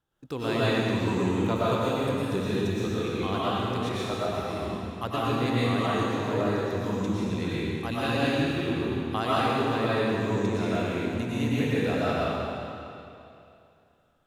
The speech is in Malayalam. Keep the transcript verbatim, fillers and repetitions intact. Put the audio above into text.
തൊള്ളായിരത്തി